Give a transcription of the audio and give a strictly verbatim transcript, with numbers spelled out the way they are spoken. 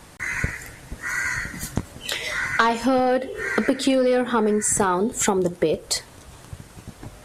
I heard a peculiar humming sound from the pit.